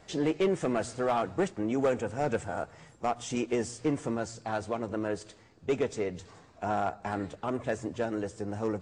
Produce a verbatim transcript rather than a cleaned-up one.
infamous throughout Britain. You won't have heard of her, but she is infamous as one of the most bigoted uh, and unpleasant journalists in the whole of